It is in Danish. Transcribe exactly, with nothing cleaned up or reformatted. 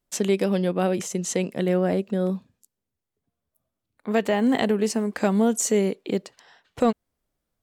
så ligger hun jo bare i sin seng og laver ikke noget. Hvordan er du ligesom kommet til et punkt,